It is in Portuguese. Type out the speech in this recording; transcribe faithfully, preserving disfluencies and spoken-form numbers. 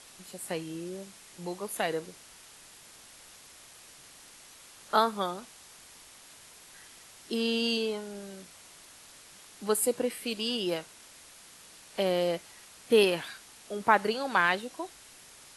Deixa eu sair. Buga o cérebro. Aham. Uhum. E você preferia é, ter um padrinho mágico